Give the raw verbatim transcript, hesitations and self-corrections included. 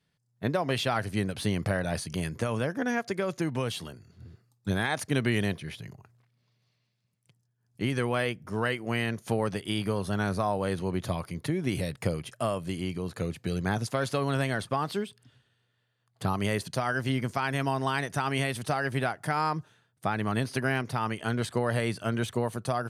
And don't be shocked if you end up seeing Paradise again, though they're going to have to go through Bushland. And that's going to be an interesting one. Either way, great win for the Eagles. And as always, we'll be talking to the head coach of the Eagles, Coach Billy Mathis. First, though, we want to thank our sponsors. Tommy Hayes Photography. You can find him online at tommy hayes photography dot com. Find him on Instagram, Tommy underscore Hayes underscore photography.